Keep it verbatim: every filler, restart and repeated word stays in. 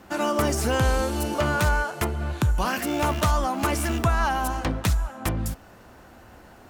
Қаралайсың ба, бағыңа баламайсың ба?